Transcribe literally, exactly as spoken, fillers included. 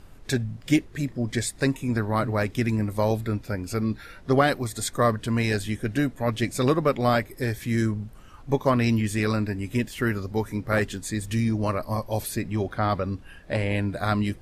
to get people just thinking the right way, getting involved in things. And the way it was described to me is you could do projects a little bit like if you book on Air New Zealand and you get through to the booking page and says, do you want to offset your carbon? And um, you